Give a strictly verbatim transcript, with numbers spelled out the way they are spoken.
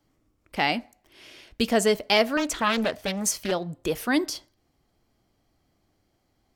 okay? Because if every time that things feel different,